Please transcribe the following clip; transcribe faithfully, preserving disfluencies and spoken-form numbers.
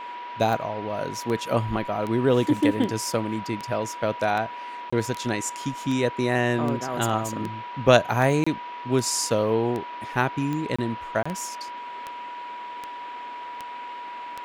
that all was, which, oh my God, we really could get into so many details about that. There was such a nice Kiki at the end. Oh, that was um, awesome. But I was so happy and impressed